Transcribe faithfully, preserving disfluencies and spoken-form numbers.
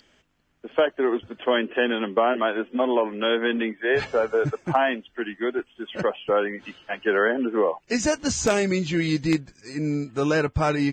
the fact that it was between tendon and bone, mate, there's not a lot of nerve endings there, so the, the pain's pretty good. It's just frustrating that you can't get around as well. Is that the same injury you did in the latter part of your